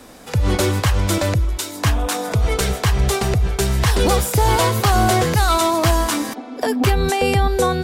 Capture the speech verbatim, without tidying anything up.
Won't stay for an hour. Look at me, you're not